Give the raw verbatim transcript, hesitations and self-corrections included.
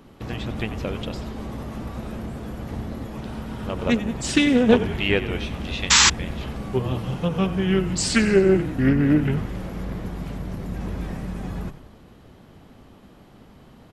siedemdziesiąt pięć cały czas. Dobra, podbiję do osiemdziesiąt pięć.